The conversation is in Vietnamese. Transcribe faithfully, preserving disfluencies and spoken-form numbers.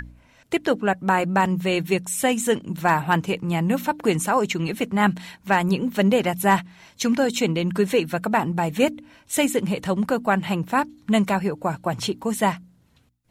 Tiếp tục loạt bài bàn về việc xây dựng và hoàn thiện nhà nước pháp quyền xã hội chủ nghĩa Việt Nam và những vấn đề đặt ra, chúng tôi chuyển đến quý vị và các bạn bài viết Xây dựng hệ thống cơ quan hành pháp, nâng cao hiệu quả quản trị quốc gia.